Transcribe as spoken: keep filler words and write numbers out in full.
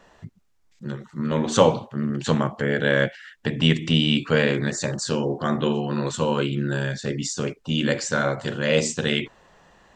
non lo so, insomma, per, per dirti, que- nel senso, quando, non lo so, in, se hai visto E T, l'extraterrestre,